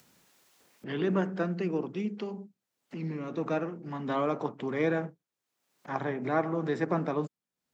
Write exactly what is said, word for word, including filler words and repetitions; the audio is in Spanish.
Él es bastante gordito y me va a tocar mandarlo a la costurera, arreglarlo de ese pantalón.